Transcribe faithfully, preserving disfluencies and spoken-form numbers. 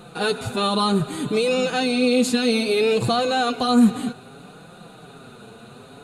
أكفره من أي شيء خلقه